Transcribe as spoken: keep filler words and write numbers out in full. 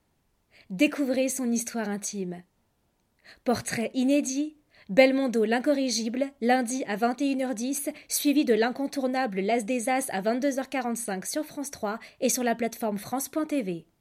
Découvrez son histoire intime. Portrait inédit, Belmondo l'incorrigible, lundi à vingt et une heures dix, suivi de l'incontournable L'As des As à vingt-deux heures quarante-cinq sur France trois et sur la plateforme France point T V.